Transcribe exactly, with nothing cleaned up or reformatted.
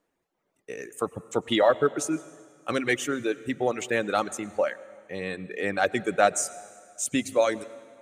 for, for P R purposes, I'm going to make sure that people understand that I'm a team player. And, and I think that that's speaks volumes